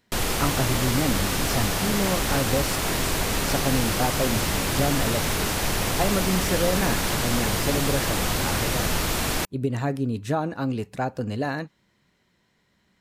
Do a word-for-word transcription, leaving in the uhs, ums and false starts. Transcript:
ang kahilingan ng isang Pino Arvesco sa kanyang tatay na si John Alexis ay maging sirena sa kanyang selebrasyon ng kaarawan. Ibinahagi ni John ang litrato nila